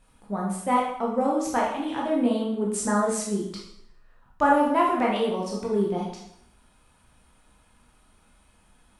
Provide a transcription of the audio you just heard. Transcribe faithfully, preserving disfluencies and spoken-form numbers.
Once that a rose by any other name would smell as sweet, but I've never been able to believe it.